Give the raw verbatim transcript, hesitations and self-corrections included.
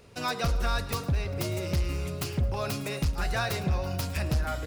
Nga jota jo baby, bon be ajari no.